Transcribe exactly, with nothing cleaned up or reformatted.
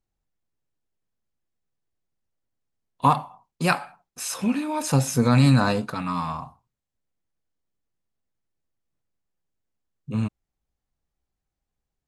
あ、いや、それはさすがにないかな。